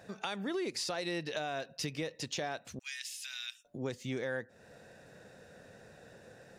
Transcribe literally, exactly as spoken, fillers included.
I'm really excited uh, to get to chat with uh, with you, Eric.